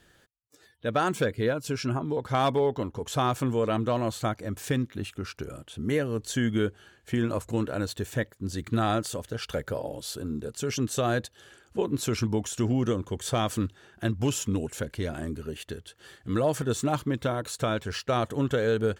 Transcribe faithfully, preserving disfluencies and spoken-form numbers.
Der Bahnverkehr zwischen Hamburg-Harburg und Cuxhaven wurde am Donnerstag empfindlich gestört. Mehrere Züge fielen aufgrund eines defekten Signals auf der Strecke aus. In der Zwischenzeit wurden zwischen Buxtehude und Cuxhaven ein Busnotverkehr eingerichtet. Im Laufe des Nachmittags teilte Start Unterelbe